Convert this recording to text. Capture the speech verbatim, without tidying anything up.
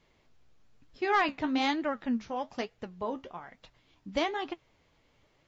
Here I command or control click the boat art. Then I can